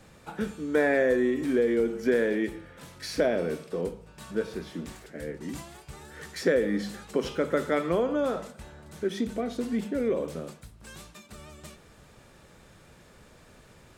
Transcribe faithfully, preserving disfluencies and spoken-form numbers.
Μέρι, λέει ο Τζέρι, ξέρετο, δεν σε συμφέρει. Ξέρεις πως κατά κανόνα εσύ πας σε τη χελώνα.